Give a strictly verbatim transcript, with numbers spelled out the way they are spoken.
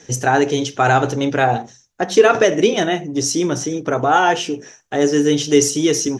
estrada que a gente parava também para atirar pedrinha, né? De cima, assim, para baixo. Aí às vezes a gente descia, assim,